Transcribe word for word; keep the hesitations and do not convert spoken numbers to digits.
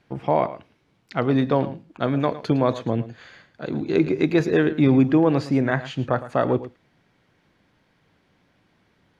of heart. I really don't. I mean, not too much, man. I, I guess you know, we do want to see an action-packed fight with